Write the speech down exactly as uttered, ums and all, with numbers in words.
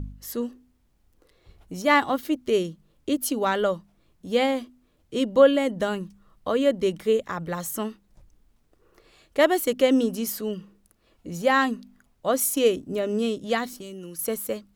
Su ja ofite itiwalor ye ibolendin oye degré ablason kebeseke midi su ja osie yamie yafienu sese